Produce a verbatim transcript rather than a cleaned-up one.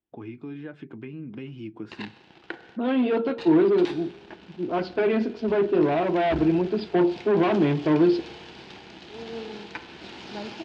O currículo já fica bem, bem rico, assim. Não, e outra coisa, a experiência que você vai ter lá vai abrir muitas portas por lá mesmo. Talvez